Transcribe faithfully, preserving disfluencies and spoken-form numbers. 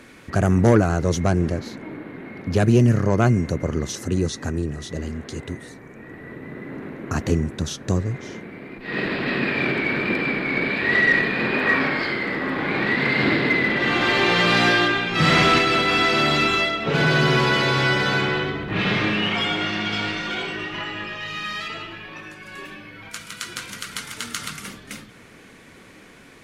carambola a dos bandas, ya viene rodando por los fríos caminos de la inquietud. Atentos todos.